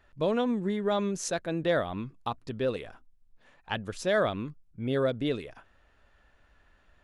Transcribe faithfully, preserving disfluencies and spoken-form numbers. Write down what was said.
Bonum rerum secundarum optabilia, adversarum mirabilia.